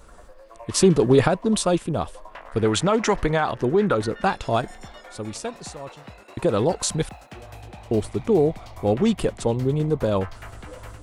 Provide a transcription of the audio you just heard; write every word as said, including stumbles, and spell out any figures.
It seemed that we had them safe enough, for there was no dropping out of the windows at that height, so we sent the sergeant to get a locksmith to force the door while we kept on ringing the bell.